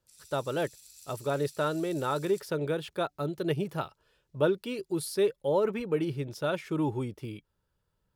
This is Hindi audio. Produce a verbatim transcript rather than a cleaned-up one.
ख़्तापलट, अफ़गानिस्तान में नागरिक संघर्ष का अंत नहीं था, बल्कि उससे और भी बड़ी हिंसा शुरू हुई थी.